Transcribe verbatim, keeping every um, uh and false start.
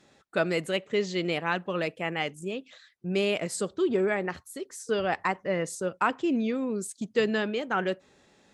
comme directrice générale pour le Canadien. Mais euh, surtout, il y a eu un article sur, euh, sur Hockey News qui te nommait dans le